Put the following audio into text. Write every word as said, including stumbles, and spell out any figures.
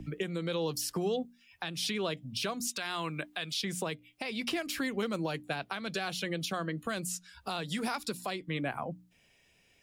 in the middle of school, and she like jumps down and she's like, hey, you can't treat women like that. I'm a dashing and charming prince. Uh, you have to fight me now.